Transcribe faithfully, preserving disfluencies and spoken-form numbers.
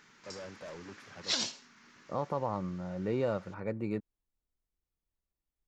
طبعا انت اوليك في الحاجات دي. اه طبعا ليا في الحاجات دي جدا.